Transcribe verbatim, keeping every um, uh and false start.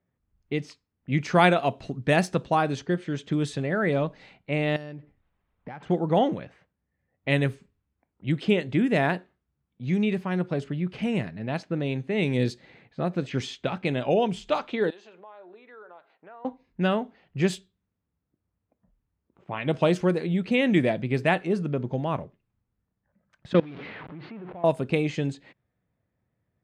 It's you try to ap- best apply the scriptures to a scenario, and that's what we're going with. And if you can't do that, you need to find a place where you can. And that's the main thing is it's not that you're stuck in it. Oh, I'm stuck here. This is my leader. And I, no, no, just find a place where you can do that because that is the biblical model. So we, we see the qualifications.